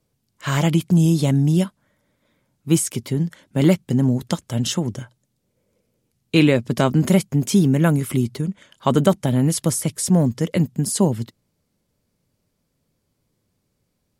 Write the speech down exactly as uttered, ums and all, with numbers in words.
Her er ditt nye hjem, Mia, hvisket hun med leppene mot datterens hode. I løpet av den tretten timer lange flyturen hadde datteren hennes på seks måneder enten sovet